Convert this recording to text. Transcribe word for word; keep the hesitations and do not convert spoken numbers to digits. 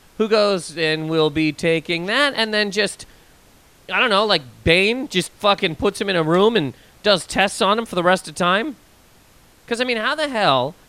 who goes and will be taking that, and then just, I don't know, like Bane just fucking puts him in a room and does tests on him for the rest of time? Because, I mean, how the hell